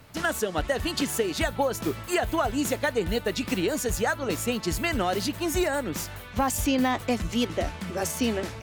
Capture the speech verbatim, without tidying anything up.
Vacinação até vinte e seis de agosto e atualize a caderneta de crianças e adolescentes menores de quinze anos. Vacina é vida. Vacina